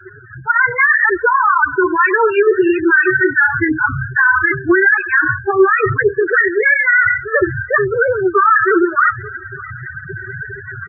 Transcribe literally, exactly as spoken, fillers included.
not a dog, so why don't you heed my suggestion of stopping when I ask politely? Because then that's the complete bottom line.